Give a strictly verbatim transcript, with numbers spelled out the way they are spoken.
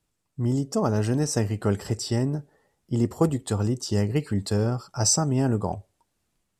Militant à la Jeunesse agricole chrétienne, il est producteur laitier agriculteur à Saint-Méen-le-Grand.